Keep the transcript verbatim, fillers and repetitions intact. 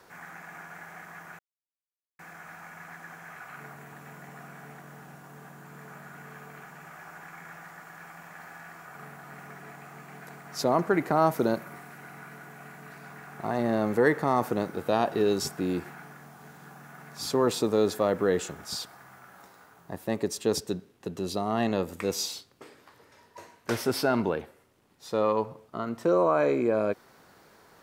So I'm pretty confident, I am very confident that that is the source of those vibrations. I think it's just the, the design of this, this assembly. So until I uh,